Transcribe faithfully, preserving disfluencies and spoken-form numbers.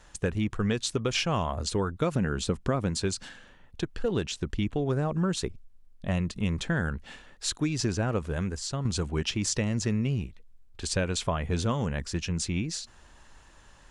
that he permits the bashas, or governors of provinces, to pillage the people without mercy, and in turn squeezes out of them the sums of which he stands in need, to satisfy his own exigencies